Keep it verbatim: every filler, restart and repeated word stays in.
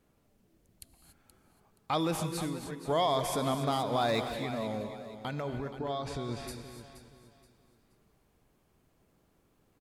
I listen to Rick Ross, and I'm not like, you know, I know Rick Ross is